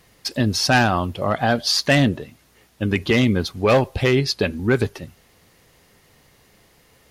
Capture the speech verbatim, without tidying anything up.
and sound are outstanding, and the game is well-paced and riveting.